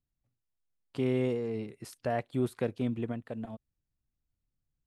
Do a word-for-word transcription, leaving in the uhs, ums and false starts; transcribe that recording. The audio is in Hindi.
के स्टैक यूज़ करके इम्प्लीमेंट करना हो।